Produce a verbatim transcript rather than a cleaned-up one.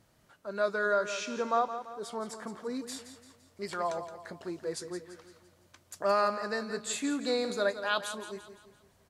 Another uh, shoot 'em up. This one's complete. These are all complete, basically. Um, and then the two games that I absolutely